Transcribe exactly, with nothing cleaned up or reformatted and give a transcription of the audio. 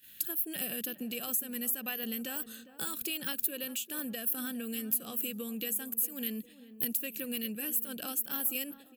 Treffen erörterten die Außenminister beider Länder auch den aktuellen Stand der Verhandlungen zur Aufhebung der Sanktionen, Entwicklungen in West- und Ostasien